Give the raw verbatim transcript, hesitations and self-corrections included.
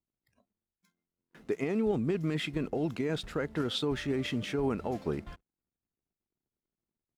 The annual Mid-Michigan Old Gas Tractor Association Show in Oakley